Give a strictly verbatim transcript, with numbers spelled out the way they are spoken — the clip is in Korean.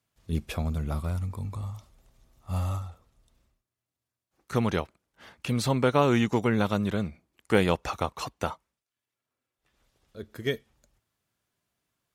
이 병원을 나가야 하는 건가? 아. 그 무렵 김 선배가 의국을 나간 일은 꽤 여파가 컸다. 그게